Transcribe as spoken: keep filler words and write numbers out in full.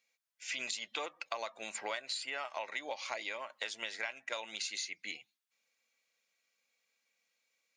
Fins i tot a la confluència, el riu Ohio és més gran que el Mississipí.